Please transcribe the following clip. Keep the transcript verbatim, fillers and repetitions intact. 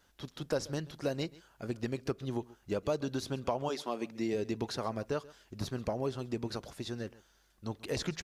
Toute, toute la semaine, toute l'année, avec des mecs top niveau. Il n'y a pas de deux semaines par mois, ils sont avec des, des boxeurs amateurs, et deux semaines par mois, ils sont avec des boxeurs professionnels. Donc, est-ce que tu